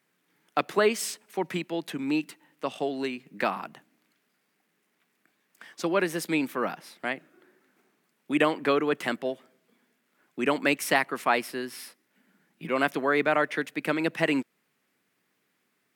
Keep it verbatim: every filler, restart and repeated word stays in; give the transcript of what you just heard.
a place for people to meet the holy God. So what does this mean for us, right? We don't go to a temple. We don't make sacrifices. You don't have to worry about our church becoming a petting